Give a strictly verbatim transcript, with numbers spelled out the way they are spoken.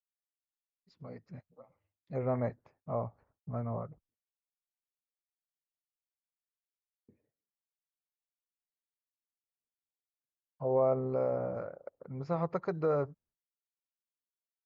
اسمه ايه التاني بقى؟ الرماد. اه، الله ينور عليك. هو ال- المساحة أعتقد